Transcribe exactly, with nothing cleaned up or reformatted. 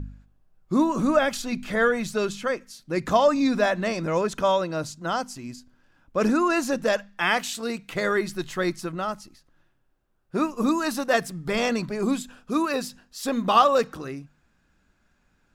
Who, who actually carries those traits? They call you that name. They're always calling us Nazis. But who is it that actually carries the traits of Nazis? Who, who is it that's banning people? Who's, who is symbolically